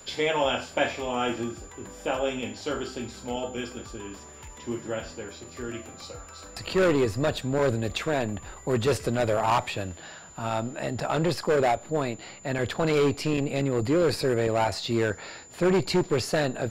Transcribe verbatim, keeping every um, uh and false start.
channel that specializes in selling and servicing small businesses to address their security concerns. Security is much more than a trend or just another option. Um, and to underscore that point, in our twenty eighteen annual dealer survey last year, thirty-two percent of